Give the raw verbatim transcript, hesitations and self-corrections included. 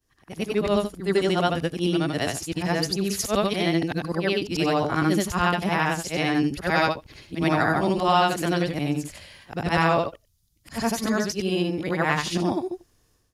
I think we both really love the theme of this because we've spoken a great deal on this podcast and throughout, you know, our own blogs and other things about customers being irrational